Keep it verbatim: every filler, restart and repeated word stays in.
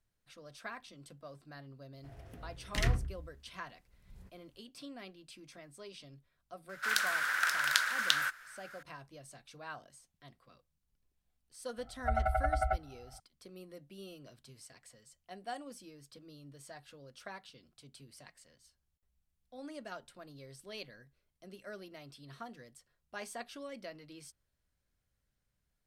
Sexual Attraction to Both Men and Women by Charles Gilbert Chaddock, in an eighteen ninety-two translation of Richard Evans' Psychopathia Sexualis, end quote. So the term had first been used to mean the being of two sexes, and then was used to mean the sexual attraction to two sexes. Only about twenty years later, in the early nineteen hundreds, bisexual identities